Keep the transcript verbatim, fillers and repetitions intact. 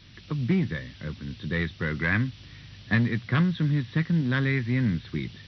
of Bizet opens today's programme, and it comes from his second L'Arlésienne suite.